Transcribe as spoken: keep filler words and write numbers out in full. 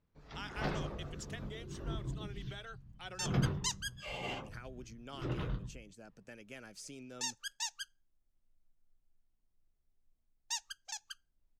I, I don't know. If it's ten games from now and it's not any better, I don't know. How would you not be able to change that? But then again, I've seen them